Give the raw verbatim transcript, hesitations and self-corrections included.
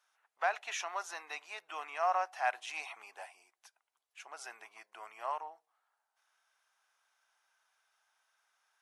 بلکه شما زندگی دنیا را ترجیح می دهید. شما زندگی دنیا رو